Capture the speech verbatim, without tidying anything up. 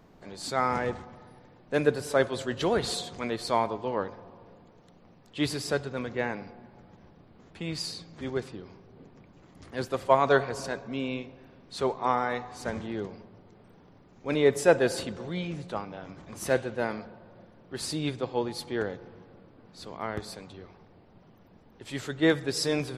and his side. Then the disciples rejoiced when they saw the Lord. Jesus said to them again, "Peace be with you. As the Father has sent me, so I send you." When he had said this, he breathed on them and said to them, "Receive the Holy Spirit, so I send you. If you forgive the sins of